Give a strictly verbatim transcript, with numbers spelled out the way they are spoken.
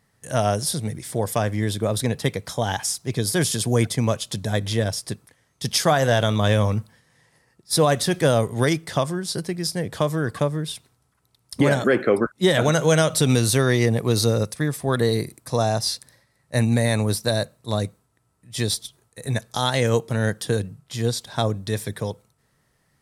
uh, this was maybe four or five years ago. I was going to take a class because there's just way too much to digest to, to try that on my own. So I took uh, Ray Covers, I think his name, Cover or Covers. Yeah, out, Ray Cover. Yeah, I went, went out to Missouri, and it was a three or four day class. And man, was that like just an eye opener to just how difficult